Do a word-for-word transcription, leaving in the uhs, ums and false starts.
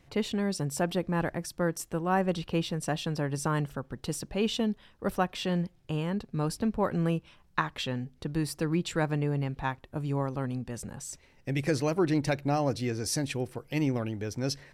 practitioners and subject matter experts, the live education sessions are designed for participation, reflection, and, most importantly, action to boost the reach, revenue, and impact of your learning business. And because leveraging technology is essential for any learning business,